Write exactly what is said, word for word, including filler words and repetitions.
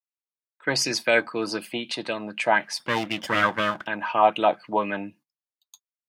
Chris's vocals are featured on the tracks "Baby Driver" and "Hard Luck Woman".